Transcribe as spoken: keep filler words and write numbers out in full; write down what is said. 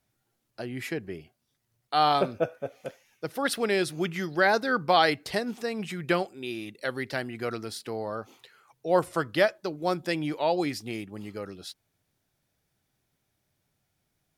Uh, you should be. Um, the first one is, would you rather buy ten things you don't need every time you go to the store, or forget the one thing you always need when you go to the store?